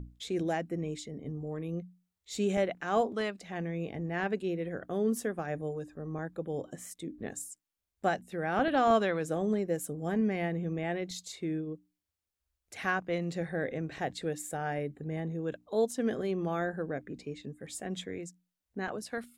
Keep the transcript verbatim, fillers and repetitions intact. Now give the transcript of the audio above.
She led the nation in mourning. She had outlived Henry and navigated her own survival with remarkable astuteness. But throughout it all, there was only this one man who managed to tap into her impetuous side, the man who would ultimately mar her reputation for centuries, and that was her